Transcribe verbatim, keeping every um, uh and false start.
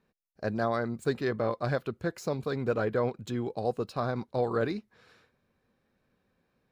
And now I'm thinking about, I have to pick something that I don't do all the time already.